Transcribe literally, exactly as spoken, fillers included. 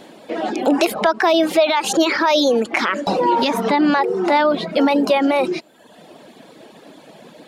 Gdy w pokoju wyrośnie choinka. Jestem Mateusz i będziemy